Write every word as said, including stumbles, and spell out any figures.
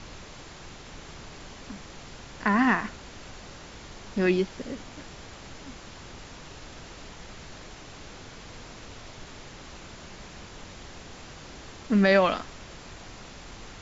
啊，有意思。没有了。